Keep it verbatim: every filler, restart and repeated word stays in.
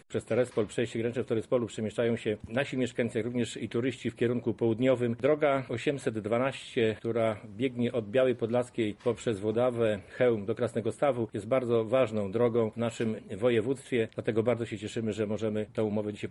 Przez Terespol, przejście graniczne w Terespolu przemieszczają się nasi mieszkańcy, jak również i turyści w kierunku południowym. Droga osiemset dwanaście, która biegnie od Białej Podlaskiej poprzez Włodawę, Chełm do Krasnego Stawu, jest bardzo ważną drogą w naszym województwie. Dlatego bardzo się cieszymy, że możemy tę umowę dzisiaj